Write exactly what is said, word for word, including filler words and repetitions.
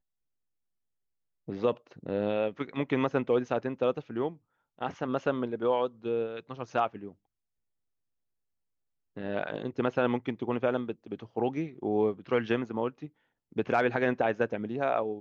بالظبط. آه، فك- ممكن مثلا تقعدي ساعتين ثلاثة في اليوم، أحسن مثلا من اللي بيقعد آه، اتناشر ساعة في اليوم. آه، أنت مثلا ممكن تكوني فعلا بت- بتخرجي وبتروحي الجيم زي ما قلتي، بتلعبي الحاجة اللي أنت عايزاها تعمليها،